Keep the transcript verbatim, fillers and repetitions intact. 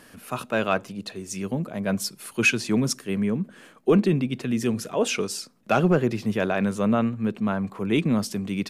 Fachbeirat Digitalisierung, ein ganz frisches, junges Gremium, und den Digitalisierungsausschuss. Darüber rede ich nicht alleine, sondern mit meinem Kollegen aus dem Digitalisierungsausschuss,